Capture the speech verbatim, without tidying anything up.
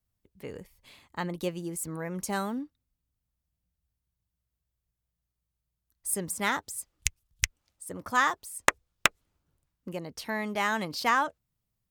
booth. I'm going to give you some room tone, some snaps, some claps. I'm going to turn down and shout.